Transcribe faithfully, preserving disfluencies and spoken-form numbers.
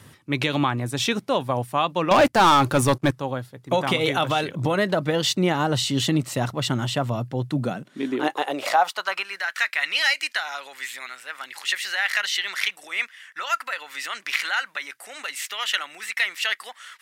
מגרמניה, זה שיר טוב, וההופעה בו לא הייתה כזאת מטורפת. אוקיי, אבל בוא נדבר שנייה על השיר שניצח בשנה שעברה בפורטוגל. בדיוק. אני חייב שאתה תגיד לי דעתך, כי אני ראיתי את האירוויזיון הזה, ואני חושב שזה היה אחד השירים הכי גרועים, לא רק באירוויזיון, בכלל ביקום, בהיסטוריה של המוזיקה, אם אפשר לקרוא,